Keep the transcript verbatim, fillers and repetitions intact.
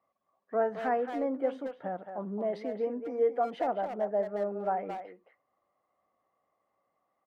Roedd rhaid mynd i'r swper, ond nes i ddim byd ond siarad medde fy ngwraig.